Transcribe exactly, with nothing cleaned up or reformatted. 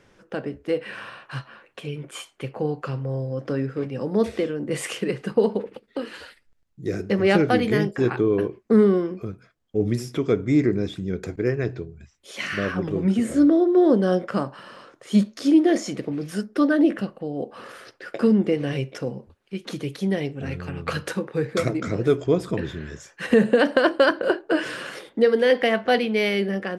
食べて、あ、ケンチってこうかもというふうに思ってるんですけれど、いや、でもやっぱりなおそらく現地だんか、と、うん、あお水とかビールなしには食べられないと思います。いや麻婆ーもう豆腐とか。水ももうなんかひっきりなしでもうずっと何かこう含んでないと息できないぐうらい辛かっん。た覚えがあか、ります。体を壊すかもしれないです。でもなんかやっぱりね、なんか